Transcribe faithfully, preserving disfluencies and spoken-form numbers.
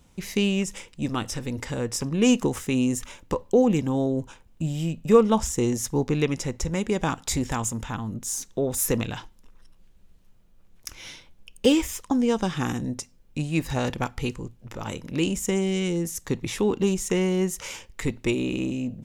fees, you might have incurred some legal fees, but all in all, you, your losses will be limited to maybe about two thousand pounds or similar. If, on the other hand, you've heard about people buying leases, could be short leases, could be